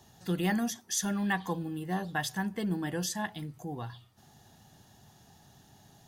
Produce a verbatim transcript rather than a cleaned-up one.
Los asturianos son una comunidad bastante numerosa en Cuba.